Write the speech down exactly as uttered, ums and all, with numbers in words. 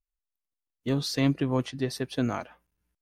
Eu sempre vou te decepcionar.